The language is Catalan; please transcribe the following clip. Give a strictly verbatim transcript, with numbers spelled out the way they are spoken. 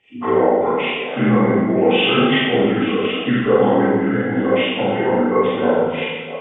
Grogues, finament pubescents o llises i fermament dividides en filamentes glabres.